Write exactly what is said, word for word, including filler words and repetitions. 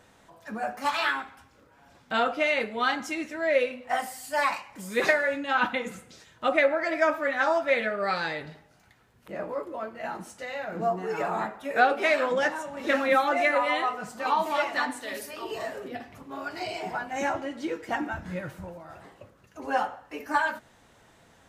We'll count. Okay, one, two, three. A six. Very nice. Okay, we're going to go for an elevator ride. Yeah, we're going downstairs. Well, now. we are too. Okay, yeah, well, let's, we can we all get in? All I'll walk downstairs. See you. Yeah. Come on in. What the hell did you come up here for? Well, because